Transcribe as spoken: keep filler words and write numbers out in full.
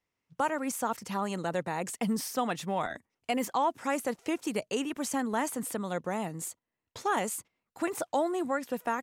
buttery soft Italian leather bags, and so much more. And is all priced at fifty to eighty percent less than similar brands. Plus, Quince only works with factories